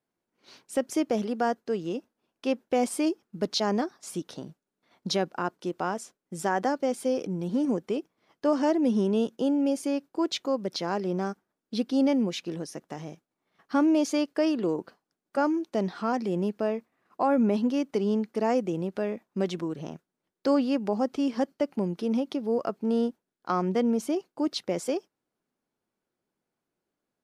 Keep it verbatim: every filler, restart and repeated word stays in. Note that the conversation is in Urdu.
سب سے پہلی بات تو یہ کہ پیسے بچانا سیکھیں۔ جب آپ کے پاس زیادہ پیسے نہیں ہوتے تو ہر مہینے ان میں سے کچھ کو بچا لینا یقیناً مشکل ہو سکتا ہے۔ ہم میں سے کئی لوگ کم تنخواہ لینے پر اور مہنگے ترین کرائے دینے پر مجبور ہیں، تو یہ بہت ہی حد تک ممکن ہے کہ وہ اپنی آمدن میں سے کچھ پیسے